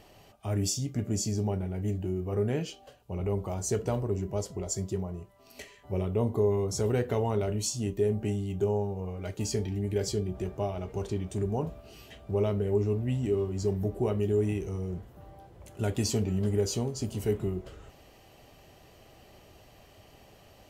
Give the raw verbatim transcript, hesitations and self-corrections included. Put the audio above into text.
en Russie, plus précisément dans la ville de Voronezh. Voilà, donc en septembre, je passe pour la cinquième année. Voilà, donc euh, c'est vrai qu'avant, la Russie était un pays dont euh, la question de l'immigration n'était pas à la portée de tout le monde. Voilà, mais aujourd'hui, euh, ils ont beaucoup amélioré euh, la question de l'immigration, ce qui fait que